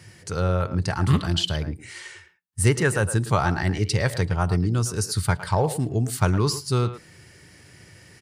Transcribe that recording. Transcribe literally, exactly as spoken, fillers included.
äh, mit der Antwort einsteigen. Seht ihr es als sinnvoll an, einen E T F, der gerade im Minus ist, zu verkaufen, um Verluste